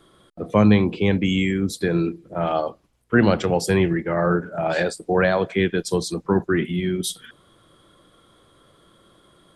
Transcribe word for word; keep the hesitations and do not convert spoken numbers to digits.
The funding can be used in uh, pretty much almost any regard uh, as the board allocated it, so it's an appropriate use.